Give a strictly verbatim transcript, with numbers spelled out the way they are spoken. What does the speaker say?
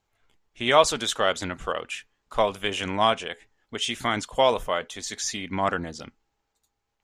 He also describes an approach, called vision logic, which he finds qualified to succeed modernism.